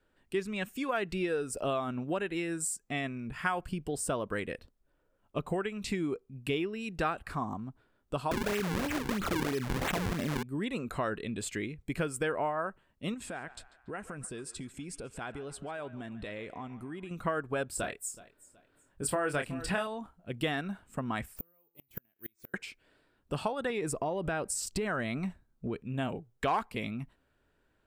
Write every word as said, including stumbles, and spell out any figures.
gives me a few ideas on what it is and how people celebrate it. According to Gaily dot com, the holiday may have been created to come in the greeting card industry because there are, in fact, references to Feast of Fabulous Wild Men Day on greeting card websites. As far as I can tell, again, from my thorough internet research, the holiday is all about staring, w- no, gawking,